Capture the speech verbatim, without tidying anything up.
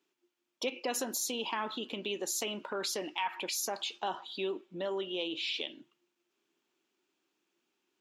Dick doesn't see how he can be the same person after such a humiliation.